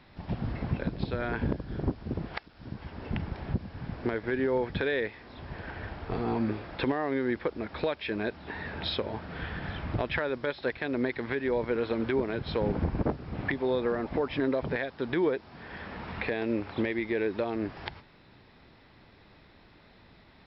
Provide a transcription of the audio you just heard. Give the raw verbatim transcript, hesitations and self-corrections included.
that's uh, my video of today. Um, tomorrow I'm going to be putting a clutch in it, so I'll try the best I can to make a video of it as I'm doing it, so people that are unfortunate enough to have to do it can maybe get it done